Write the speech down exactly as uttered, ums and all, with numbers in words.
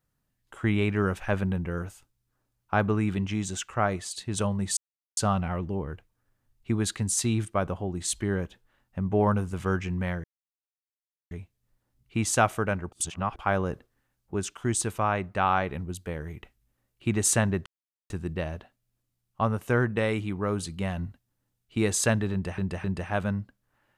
Creator of heaven and earth. I believe in Jesus Christ, his only Son, our Lord. He was conceived by the Holy Spirit and born of the Virgin Mary. He suffered under Pontius Pilate, was crucified, died, and was buried. He descended to the dead. On the third day he rose again. He ascended into, into, into heaven